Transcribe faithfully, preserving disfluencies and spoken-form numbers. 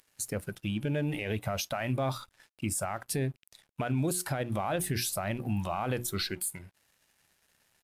der Vertriebenen, Erika Steinbach, die sagte, man muss kein Walfisch sein, um Wale zu schützen.